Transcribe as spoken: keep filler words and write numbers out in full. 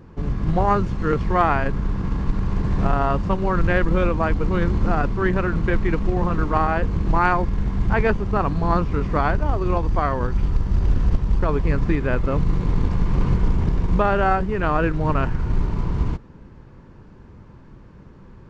monstrous ride. Uh, somewhere in the neighborhood of like between uh, three hundred fifty to four hundred ride, miles. I guess it's not a monstrous ride. Oh, look at all the fireworks. Probably can't see that though. But, uh, you know, I didn't want to